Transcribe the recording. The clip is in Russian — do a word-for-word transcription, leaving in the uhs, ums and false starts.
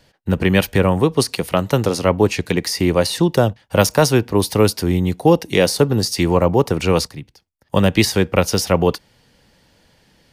Например, в первом выпуске фронтенд-разработчик Алексей Васюта рассказывает про устройство Unicode и особенности его работы в JavaScript. Он описывает процесс работы